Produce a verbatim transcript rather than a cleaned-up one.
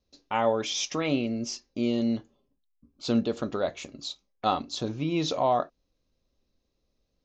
our strains in some different directions. Um, so these are